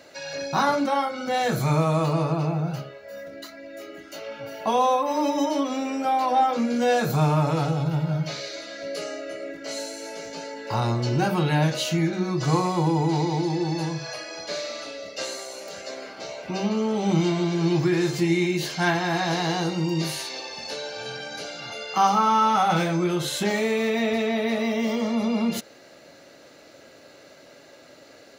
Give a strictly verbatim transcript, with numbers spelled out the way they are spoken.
and I'm never, oh no, I'm never, I'll never let you go. Mm, with these hands I will sing.